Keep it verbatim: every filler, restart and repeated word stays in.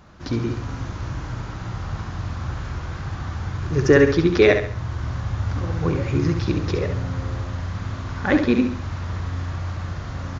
kiri. Is that a kitty cat? Oh yeah, he's a kitty cat. Hi kitty.